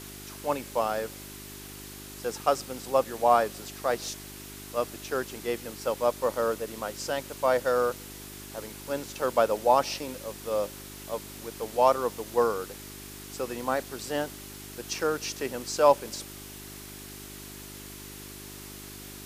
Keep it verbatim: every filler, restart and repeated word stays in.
twenty-five. It says, husbands, love your wives as Christ loved the church and gave himself up for her, that he might sanctify her, having cleansed her by the washing of the of with the water of the word, so that he might present the church to himself in